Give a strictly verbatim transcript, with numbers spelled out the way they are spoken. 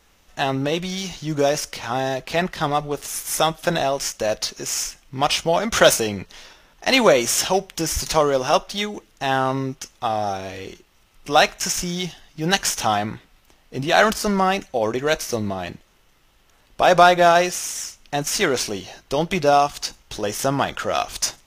And maybe you guys ca can come up with something else that is much more impressive. Anyways, hope this tutorial helped you, and I'd like to see you next time in the Ironstone mine or the Redstone mine. Bye bye guys, and seriously, don't be daft, play some Minecraft.